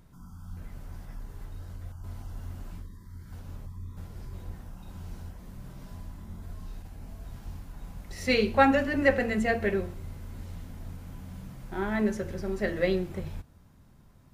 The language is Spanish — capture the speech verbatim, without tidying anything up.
Sí, ¿cuándo es la independencia del Perú? Ah, nosotros somos el veinte.